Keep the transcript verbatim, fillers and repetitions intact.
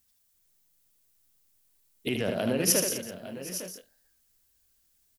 ايه ده، انا لسه انا لسه